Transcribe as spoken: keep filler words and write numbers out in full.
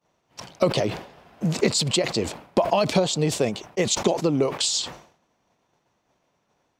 Okay, it's subjective, but I personally think it's got the looks